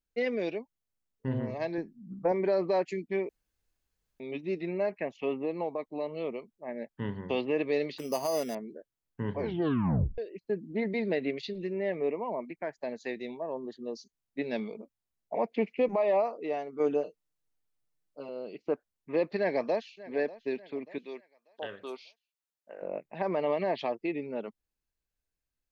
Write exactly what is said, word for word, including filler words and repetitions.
diyemiyorum. Hı Ee, hı. Hani ben biraz daha çünkü müziği dinlerken sözlerine odaklanıyorum. Hani Hı hı. sözleri benim için daha önemli. Hı O hı. yüzden işte dil bilmediğim için dinleyemiyorum ama birkaç tane sevdiğim var. Onun dışında dinlemiyorum. Ama Türkçe bayağı yani böyle e, işte rapine kadar raptir, türküdür, Evet. poptur. E, hemen hemen her şarkıyı dinlerim.